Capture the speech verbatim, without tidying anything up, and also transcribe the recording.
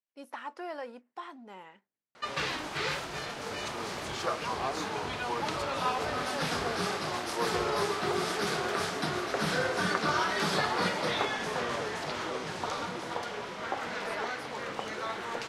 你答对了一半呢。